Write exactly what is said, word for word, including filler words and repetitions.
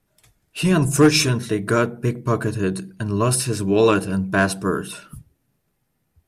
He unfortunately got pickpocketed and lost his wallet and passport.